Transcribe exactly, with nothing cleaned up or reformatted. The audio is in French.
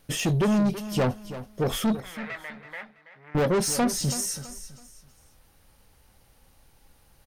Monsieur Dominique Tian, pour soutenir l'amendement numéro cent six.